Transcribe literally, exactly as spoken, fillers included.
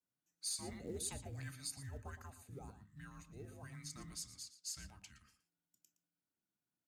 Some also believe his Leobreaker form mirrors Wolverine's nemesis, Sabretooth.